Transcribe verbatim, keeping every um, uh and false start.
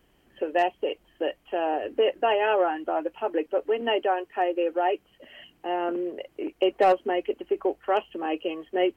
of assets that uh, they, they are owned by the public, but when they don't pay their rates, um, it does make it difficult for us to make ends meet.